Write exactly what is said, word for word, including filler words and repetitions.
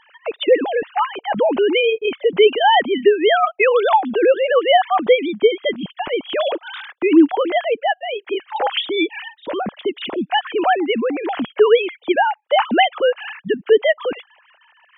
Actuellement, le phare est abandonné et se dégrade. Il devient urgent de le rénover afin d'éviter sa disparition. Une première étape a été franchie, son inscription au patrimoine des monuments historiques, ce qui va permettre de peut-être